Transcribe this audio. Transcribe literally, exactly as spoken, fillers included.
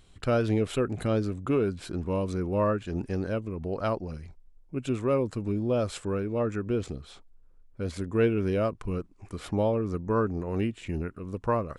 advertising of certain kinds of goods involves a large and inevitable outlay, which is relatively less for a larger business. As the greater the output, the smaller the burden on each unit of the product.